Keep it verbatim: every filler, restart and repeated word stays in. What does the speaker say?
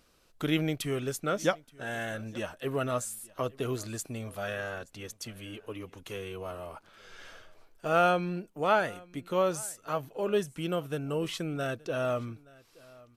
Good evening to your listeners. Yeah. And yeah, everyone else out there who's listening via D S T V, audio bouquet, whatever. Um, why? Because I've always been of the notion that um,